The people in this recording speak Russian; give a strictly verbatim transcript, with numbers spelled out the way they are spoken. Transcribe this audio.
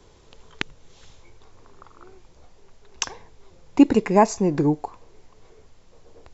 ты прекрасный друг